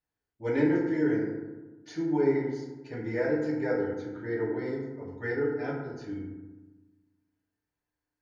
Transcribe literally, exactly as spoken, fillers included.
When interfering, two waves can be added together to create a wave of greater amplitude.